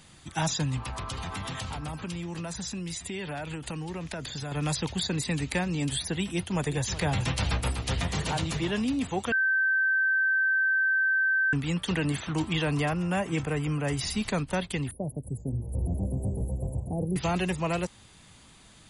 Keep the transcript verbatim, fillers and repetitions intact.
asany. Anampin'ny orinasa sy ny mistera ary ireo tanora mitady fizarana asa kosa ny sindika ny indostria eto Madagasikara. Any ivelany nivoaka ny mitondra ny filoha iraniana Ebrahim Raisi ka nitarika ny fahafatesany. Ary nivandriny avy malala